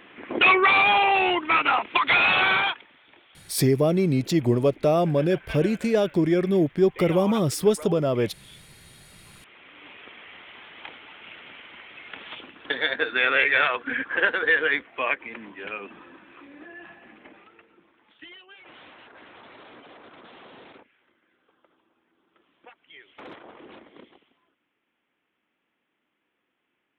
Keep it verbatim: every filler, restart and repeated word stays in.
The road, motherfucker! સેવાની નીચી ગુણવત્તા મને ફરીથી આ કુરિયરનો ઉપયોગ કરવામાં અસ્વસ્થ બનાવે છે. There they go. There they fucking go.